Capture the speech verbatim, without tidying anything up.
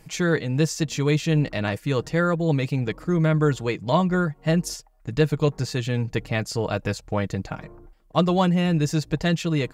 in this situation, and I feel terrible making the crew members wait longer, hence the difficult decision to cancel at this point in time. On the one hand, this is potentially a